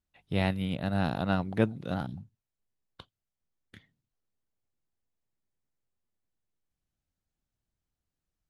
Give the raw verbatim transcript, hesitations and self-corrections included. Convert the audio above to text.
يعني انا انا بجد أنا